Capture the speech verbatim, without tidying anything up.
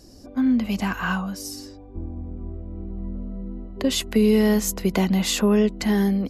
und wieder aus. Du spürst, wie deine Schultern